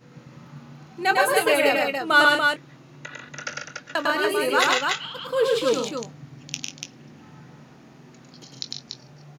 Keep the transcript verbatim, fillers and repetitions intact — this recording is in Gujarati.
નમસ્તે મેડમ, માર તમારી સેવા ખુશ છું.